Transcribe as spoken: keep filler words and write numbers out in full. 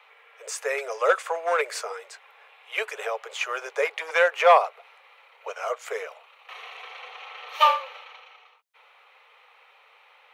and staying alert for warning signs, you can help ensure that they do their job without fail.